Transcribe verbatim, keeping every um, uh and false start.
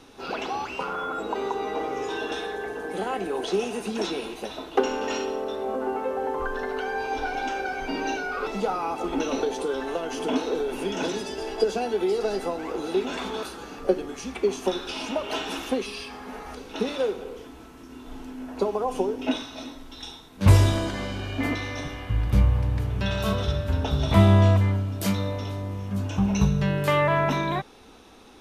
Radio zeven vier zeven. Ja, goedemiddag beste luistervrienden. Uh, Daar zijn we weer, wij van Link. En de muziek is van Smartfish. Heren, tel maar af hoor.